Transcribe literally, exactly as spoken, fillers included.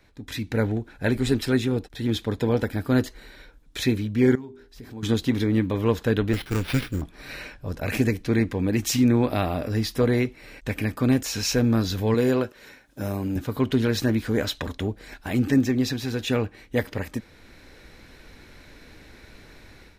tu přípravu. A jelikož jsem celý život předtím sportoval, tak nakonec při výběru z těch možností, protože mě bavilo v té době skoro všechno. Od architektury po medicínu a historii, tak nakonec jsem zvolil um, fakultu tělesné výchovy a sportu a intenzivně jsem se začal jak praktikovat.